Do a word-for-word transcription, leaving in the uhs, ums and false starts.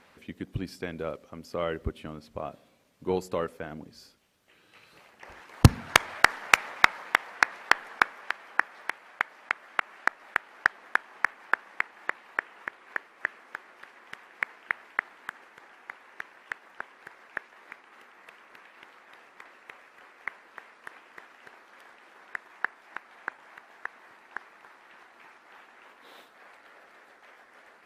If you could please stand up. I'm sorry to put you on the spot. Gold Star families.